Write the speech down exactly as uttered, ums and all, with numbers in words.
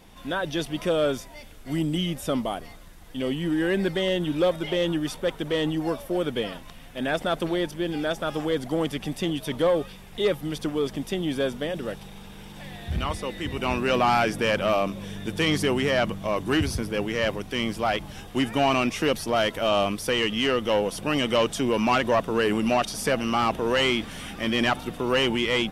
not just because we need somebody. You know, you, you're in the band, you love the band, you respect the band, you work for the band. And that's not the way it's been, and that's not the way it's going to continue to go if Mister Willis continues as band director. And also, people don't realize that um, the things that we have, uh, grievances that we have, are things like we've gone on trips like, um, say, a year ago or spring ago to a Mardi Gras parade. We marched a seven-mile parade, and then after the parade, we ate